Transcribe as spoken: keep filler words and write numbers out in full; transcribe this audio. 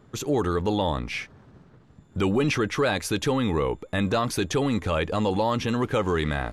first order of the launch. The winch retracts the towing rope and docks the towing kite on the launch and recovery mat.